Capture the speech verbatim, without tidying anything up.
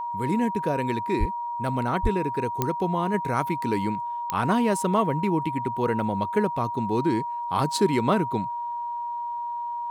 வெளிநாட்டுக்காரங்களுக்கு நம்ம நாட்டுல இருக்குற குழப்பமான டிராஃபிக்லயும் அனாயாசமா வண்டி ஓட்டிக்கிட்டு போற நம்ம மக்கள பாக்கும்போது ஆச்சரியமா இருக்கும்.